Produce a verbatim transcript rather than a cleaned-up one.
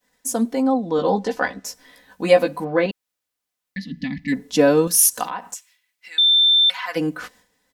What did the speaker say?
something a little different. We have a great with Doctor Joe Scott, who had inc-